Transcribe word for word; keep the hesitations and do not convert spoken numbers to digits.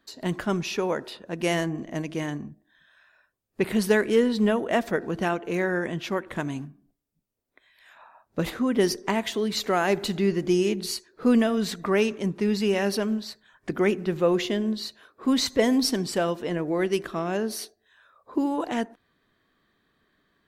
and come short again and again, because there is no effort without error and shortcoming. But who does actually strive to do the deeds? Who knows great enthusiasms, the great devotions? Who spends himself in a worthy cause? Who at